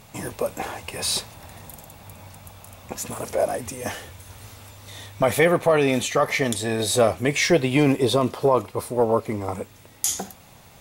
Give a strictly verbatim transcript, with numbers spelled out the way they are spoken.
here, but I guess it's not a bad idea. My favorite part of the instructions is uh, make sure the unit is unplugged before working on it.